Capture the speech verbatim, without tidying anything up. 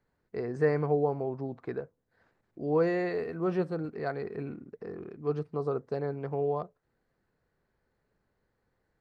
آه، زي ما هو موجود كده. والوجهة ال- يعني ال- ال- وجهة النظر التانية ان هو